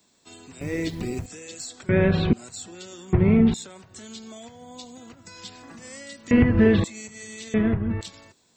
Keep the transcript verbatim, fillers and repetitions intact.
Maybe this Christmas will mean something more. Maybe this year